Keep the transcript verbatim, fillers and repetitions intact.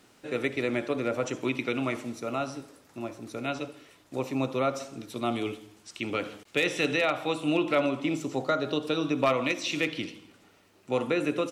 că vechile metode de a face politică nu mai funcționează, nu mai funcționează, vor fi măturați de tsunamiul schimbării. P S D a fost mult prea mult timp sufocat de tot felul de baroneți și vechili. Vorbesc de toți